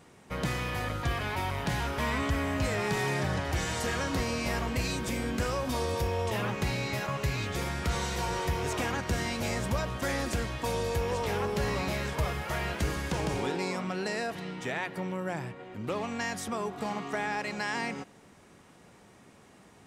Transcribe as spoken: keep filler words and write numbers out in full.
Jack on my right, and blowing that smoke on a Friday night.